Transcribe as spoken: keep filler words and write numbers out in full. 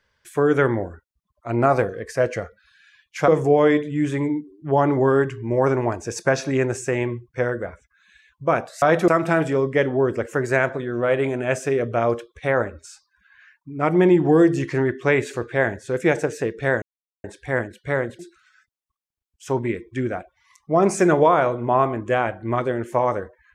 furthermore, another, et cetera. Try to avoid using one word more than once, especially in the same paragraph. But try to, sometimes you'll get words, like for example, you're writing an essay about parents. Not many words you can replace for parents. So if you have to say parents, parents, parents, so be it, do that. Once in a while, mom and dad, mother and father,